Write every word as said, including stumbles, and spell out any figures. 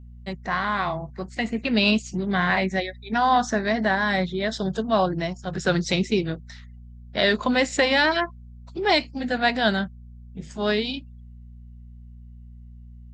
e tal, tudo sem sentimentos e tudo mais. Aí eu fiquei, nossa, é verdade. E eu sou muito mole, né? Sou uma pessoa muito sensível. E aí eu comecei a comer comida vegana. E foi